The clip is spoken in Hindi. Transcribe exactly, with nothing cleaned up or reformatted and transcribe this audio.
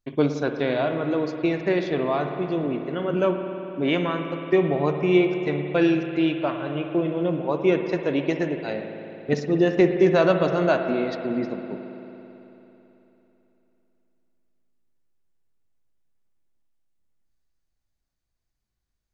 बिल्कुल सच है यार। मतलब उसकी ऐसे शुरुआत भी जो हुई थी ना, मतलब ये मान सकते हो बहुत ही एक सिंपल सी कहानी को इन्होंने बहुत ही अच्छे तरीके से दिखाया है। इस वजह से इतनी ज्यादा पसंद आती है ये स्टोरी सबको।